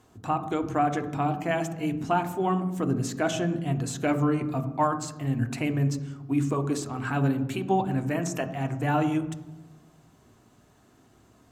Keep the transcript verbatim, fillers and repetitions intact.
PopGo Project Podcast, a platform for the discussion and discovery of arts and entertainment. We focus on highlighting people and events that add value